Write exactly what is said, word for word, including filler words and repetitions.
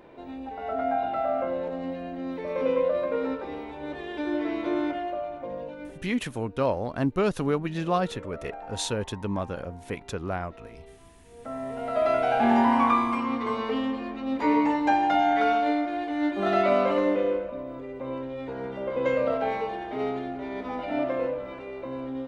Beautiful doll, and Bertha will be delighted with it, asserted the mother of Victor loudly.